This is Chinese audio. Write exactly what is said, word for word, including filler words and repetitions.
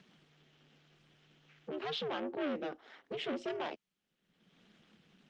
它是蛮贵的。你首先买